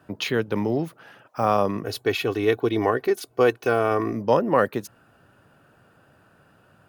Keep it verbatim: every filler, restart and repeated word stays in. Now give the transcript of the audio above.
cheered the move, um, especially equity markets, but um, bond markets